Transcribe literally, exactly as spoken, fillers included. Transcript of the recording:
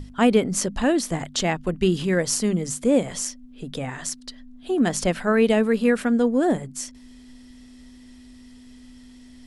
"I didn't suppose that chap would be here as soon as this," he gasped. "He must have hurried over here from the woods."